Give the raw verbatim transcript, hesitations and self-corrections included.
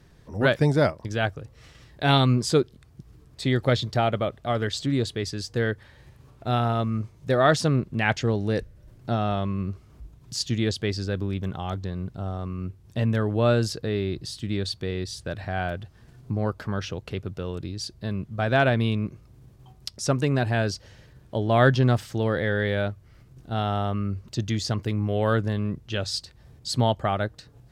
Work right. things out. Exactly. Um, so to your question, Todd, about are there studio spaces, there um, there are some natural lit um, studio spaces, I believe, in Ogden. Um, and there was a studio space that had more commercial capabilities. And by that, I mean something that has a large enough floor area um, to do something more than just small product,